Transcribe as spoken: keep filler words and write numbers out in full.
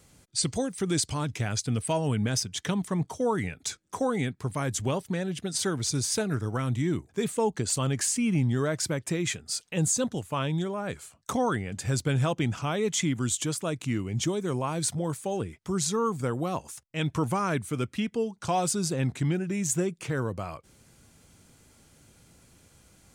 Support for this podcast and the following message come from Corient. Corient provides wealth management services centered around you. They focus on exceeding your expectations and simplifying your life. Corient has been helping high achievers just like you enjoy their lives more fully, preserve their wealth, and provide for the people, causes, and communities they care about.